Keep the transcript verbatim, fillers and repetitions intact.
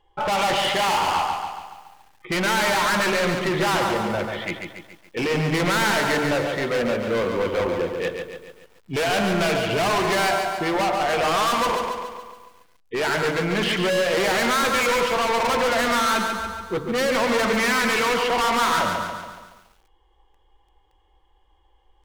تغشاه كناية عن الامتزاج النفسي، الاندماج النفسي بين الزوج وزوجته، لأن الزوجة في وضع الأمر يعني بالنسبة هي عماد الأسرة والرجل عماد، واثنينهم يبنيان الأسرة معا.